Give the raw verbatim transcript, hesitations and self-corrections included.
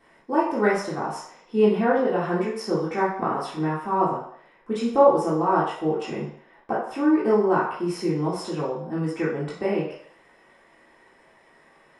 Like the rest of us, he inherited a hundred silver drachmas from our father, which he thought was a large fortune, but through ill luck he soon lost it all, and was driven to beg.